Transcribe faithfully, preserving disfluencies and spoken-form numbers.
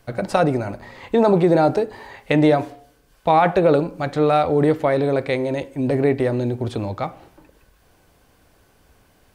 ആക്കാൻ സാധിക്കുന്നതാണ്. ഇനി നമുക്ക് ഇതിനകത്ത് എന്ത് ചെയ്യാം, പാട്ടുകളും മറ്റുള്ള ഓഡിയോ ഫയലുകളൊക്കെ എങ്ങനെ ഇൻ്റഗ്രേറ്റ് ചെയ്യാമെന്നതിനെ കുറിച്ച് നോക്കാം.